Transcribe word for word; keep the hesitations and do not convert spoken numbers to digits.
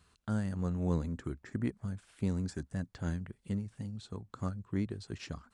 I am unwilling to attribute my feelings at that time to anything so concrete as a shock.